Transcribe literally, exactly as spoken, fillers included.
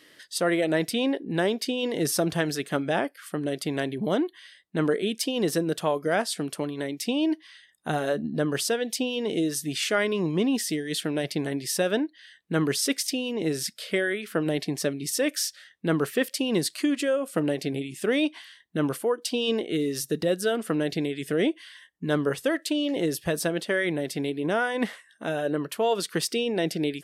Starting at nineteen, nineteen is Sometimes They Come Back from nineteen ninety-one. Number eighteen is In the Tall Grass from twenty nineteen. Uh, number seventeen is The Shining miniseries from nineteen ninety-seven. Number sixteen is Carrie from nineteen seventy-six. Number fifteen is Cujo from nineteen eighty-three. Number fourteen is The Dead Zone from nineteen eighty-three. Number thirteen is Pet Sematary, nineteen eighty-nine. Uh, number twelve is Christine, nineteen eighty-three.